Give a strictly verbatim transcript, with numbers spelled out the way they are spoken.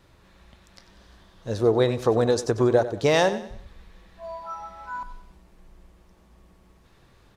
As we're waiting for Windows to boot up again.